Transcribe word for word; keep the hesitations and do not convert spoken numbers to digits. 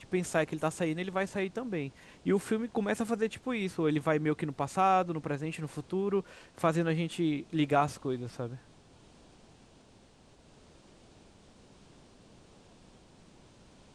de pensar que ele tá saindo, ele vai sair também. E o filme começa a fazer tipo isso, ele vai meio que no passado, no presente, no futuro, fazendo a gente ligar as coisas, sabe?